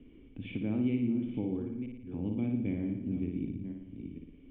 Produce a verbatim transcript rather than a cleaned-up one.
The Chevalier moved forward, followed by the Baron and Vivian.